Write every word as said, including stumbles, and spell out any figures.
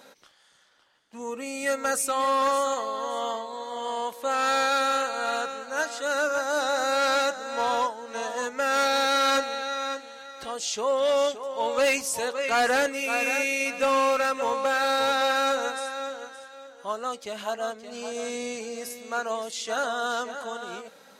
دوری مسافت نشود مانع من، تا شد اویس قرنی دارم و بس. حالا که حرم نیست مرا شم کنی،